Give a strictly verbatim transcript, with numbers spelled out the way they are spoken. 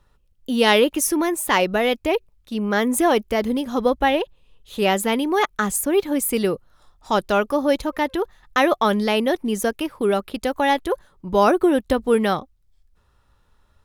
ইয়াৰে কিছুমান cyber attack কিমান যে অত্যাধুনিক হ'ব পাৰে সেয়া জানি মই আচৰিত হৈছিলোঁ। সতৰ্ক হৈ থকাটো আৰু অনলাইনত নিজকে সুৰক্ষিত কৰাটো বৰ গুৰুত্বপূৰ্ণ।